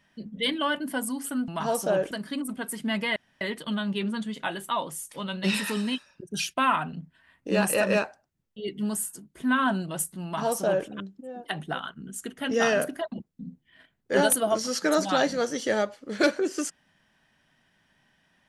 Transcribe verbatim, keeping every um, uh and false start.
Den Leuten versuchst du, machst so, Haushalt. dann kriegen sie plötzlich mehr Geld und dann geben sie natürlich alles aus. Und dann denkst du so, nee, das ist sparen. Du Ja, musst ja, damit, ja. du musst planen, was du machst. Aber Plan, Haushalten. es gibt Ja. keinen Plan. Es gibt keinen Ja, Plan, es ja. gibt keinen Plan. Und das Ja, überhaupt das ist genau das Gleiche, was ich hier habe.